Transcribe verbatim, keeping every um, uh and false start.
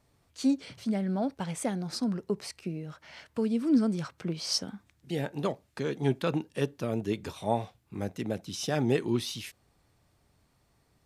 qui, finalement, paraissait un ensemble obscur. Pourriez-vous nous en dire plus ? Bien, donc, Newton est un des grands mathématiciens, mais aussi